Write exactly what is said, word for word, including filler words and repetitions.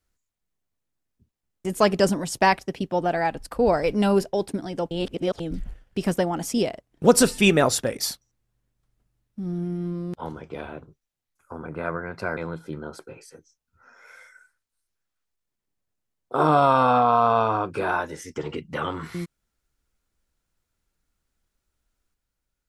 It's like it doesn't respect the people that are at its core. It knows ultimately they'll be the team because they want to see it. What's a female space? Mm. Oh my god. Oh my god, we're going to talk about female spaces. Oh god, this is going to get dumb.